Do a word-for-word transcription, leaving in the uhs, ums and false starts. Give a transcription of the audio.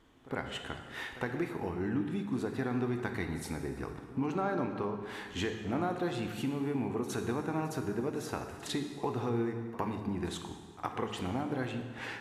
Práška. Tak bych o Ludvíku Zatěrandovi také nic nevěděl. Možná jenom to, že na nádraží v Chinově mu v roce devatenáct set devadesát tři odhalili pamětní desku. A proč na nádraží?